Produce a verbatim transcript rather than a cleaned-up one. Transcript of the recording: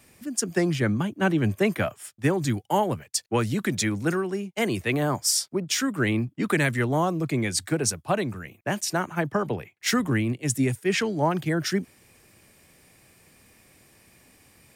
Even some things you might not even think of. They'll do all of it, while you can do literally anything else. With TruGreen, you can have your lawn looking as good as a putting green. That's not hyperbole. TruGreen is the official lawn care treatment.